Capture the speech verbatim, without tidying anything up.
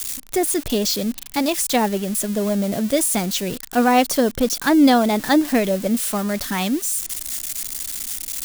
dissipation, and extravagance of the women of this century arrived to a pitch unknown and unheard of in former times?